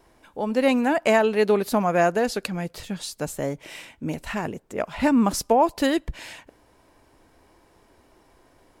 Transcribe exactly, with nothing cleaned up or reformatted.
Och om det regnar eller är dåligt sommarväder så kan man ju trösta sig med ett härligt ja, hemmaspa typ.